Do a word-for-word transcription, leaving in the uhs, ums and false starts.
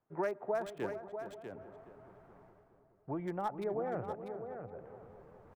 Great question. Great question. Will you not be aware of it?